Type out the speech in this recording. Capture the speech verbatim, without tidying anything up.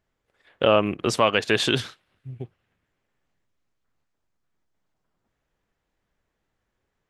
Ähm, es war richtig.